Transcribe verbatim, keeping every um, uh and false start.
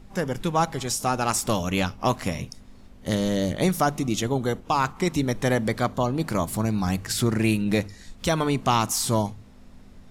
Per Tupac c'è stata la storia, ok. eh, E infatti dice comunque Pac ti metterebbe K O al microfono e Mike sul ring. Chiamami pazzo.